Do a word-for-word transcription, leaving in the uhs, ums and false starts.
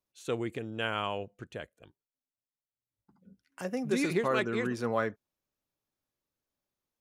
so we can now protect them. I think this you, is part my, of the reason why.